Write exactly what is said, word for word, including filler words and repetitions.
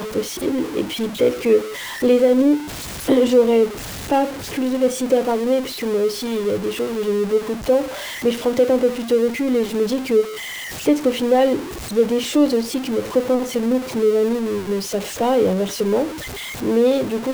possible. Et puis peut-être que les amis, j'aurais pas plus de facilité à pardonner, parce que moi aussi il y a des choses où j'ai mis beaucoup de temps, mais je prends peut-être un peu plus de recul et je me dis que peut-être qu'au final il y a des choses aussi que mes copains c'est nous que mes amis ne savent pas, et inversement, mais du coup